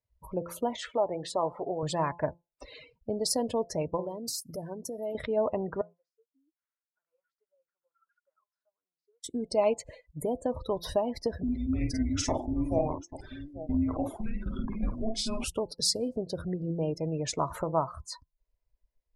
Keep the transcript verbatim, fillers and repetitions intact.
mogelijk flashflooding zal veroorzaken. In de Central Tablelands, de Hunter-regio en Grand zes uur tijd dertig tot vijftig millimeter neerslag verwacht. In die afgelegen gebieden wordt zelfs tot zeventig millimeter neerslag verwacht.